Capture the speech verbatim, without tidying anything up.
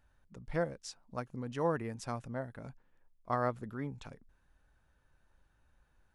The parrots, like the majority in South America, are of the green type.